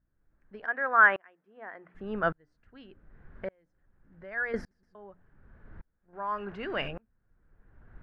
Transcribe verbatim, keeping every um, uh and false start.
The underlying idea and theme of this tweet is there is no wrongdoing